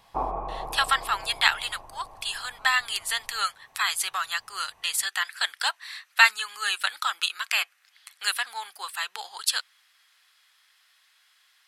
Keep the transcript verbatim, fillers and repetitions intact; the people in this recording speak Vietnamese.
Theo Văn phòng Nhân đạo Liên Hợp Quốc thì hơn ba nghìn dân thường phải rời bỏ nhà cửa để sơ tán khẩn cấp và nhiều người vẫn còn bị mắc kẹt. Người phát ngôn của phái bộ hỗ trợ